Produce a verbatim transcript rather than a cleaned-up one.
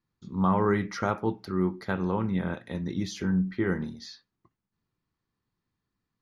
Maury travelled through Catalonia and the Eastern Pyrenees.